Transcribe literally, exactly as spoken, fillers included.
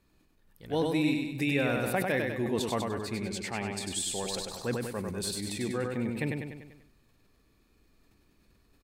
You know? Well, the the uh, the fact that Google's hardware team is trying to source a clip from this YouTuber can can